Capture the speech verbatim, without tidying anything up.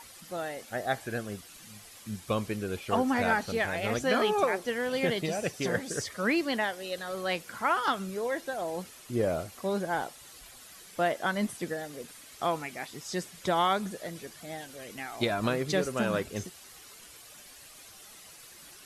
but I accidentally bump into the shorts. Oh my gosh, yeah, I I'm accidentally like, no! tapped it earlier and it just started screaming at me, and I was like, calm yourself. Yeah. Close up. But on Instagram, it's, oh my gosh, it's just dogs and Japan right now. Yeah, my, if you just go to my, like, Inst-